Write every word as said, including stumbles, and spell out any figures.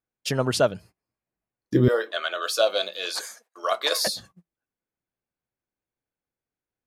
What's your number seven? Did we already? And my number seven is Ruckus.